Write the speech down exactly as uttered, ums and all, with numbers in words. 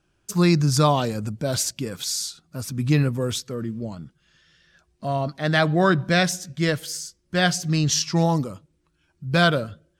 Lead the Ziah, the best gifts. That's the beginning of verse thirty-one. Um, and that word best gifts, best means stronger, better,